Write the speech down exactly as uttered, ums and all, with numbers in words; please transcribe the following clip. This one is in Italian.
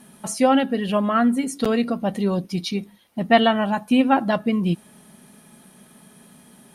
Passione per i romanzi storico-patriottici e per la narrativa da appendice.